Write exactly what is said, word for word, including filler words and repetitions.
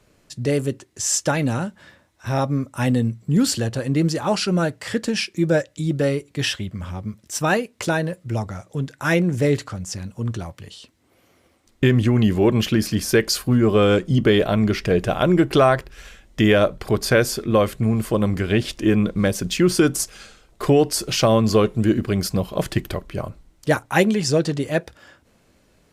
David Steiner haben einen Newsletter, in dem sie auch schon mal kritisch über eBay geschrieben haben. Zwei kleine Blogger und ein Weltkonzern. Unglaublich. Im Juni wurden schließlich sechs frühere eBay-Angestellte angeklagt. Der Prozess läuft nun vor einem Gericht in Massachusetts. Kurz schauen sollten wir übrigens noch auf TikTok, Björn. Ja, eigentlich sollte die App